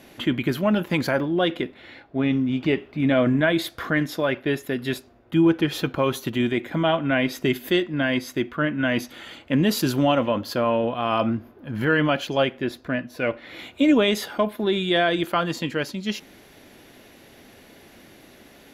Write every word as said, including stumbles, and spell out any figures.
too, because one of the things I like it when you get, you know, nice prints like this that just do what they're supposed to do. They come out nice, they fit nice, they print nice, and this is one of them. So um, very much like this print. So anyways, hopefully uh, you found this interesting. Just